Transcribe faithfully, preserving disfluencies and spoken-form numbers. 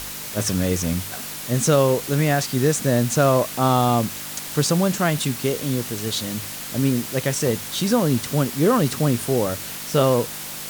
That's amazing. And so let me ask you this then. So um, for someone trying to get in your position, I mean, like I said, she's only twenty. You're only twenty-four. So